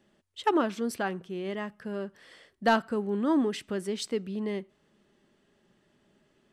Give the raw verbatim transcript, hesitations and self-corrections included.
Și am ajuns la încheierea că, dacă un om își păzește bine